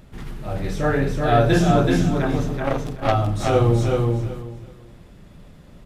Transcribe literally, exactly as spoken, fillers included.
Uh, get started. Get started. Uh, this is what this is what. Um, so so.